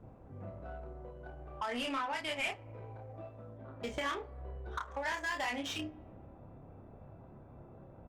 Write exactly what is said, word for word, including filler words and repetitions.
और ये मावा जो है इसे हम थोड़ा सा गार्निशिंग